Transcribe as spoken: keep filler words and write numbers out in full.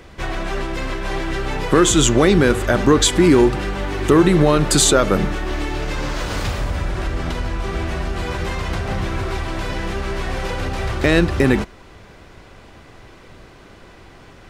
versus Weymouth at Brooks Field, thirty-one to seven. And in a